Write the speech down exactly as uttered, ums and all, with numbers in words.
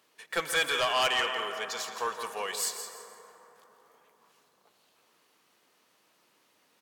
comes into the audio booth and just records the voice.